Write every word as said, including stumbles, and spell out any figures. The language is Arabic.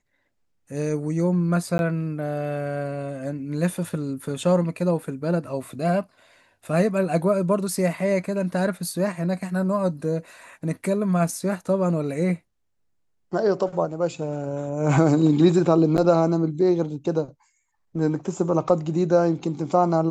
آه، ويوم مثلا آه، نلف في ال- في شرم كده وفي البلد او في دهب. فهيبقى الاجواء برضو سياحيه كده، انت عارف السياح هناك، احنا نقعد آه، نتكلم مع السياح طبعا ولا ايه؟ ايوه طبعا يا باشا. الانجليزي اللي اتعلمناه ده هنعمل بيه غير كده؟ نكتسب علاقات جديده يمكن تنفعنا